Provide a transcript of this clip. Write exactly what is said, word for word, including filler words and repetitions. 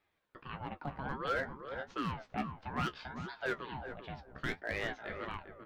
Okay, I'm gonna click on the mirror, it says the directions overview, which is great for it is over there.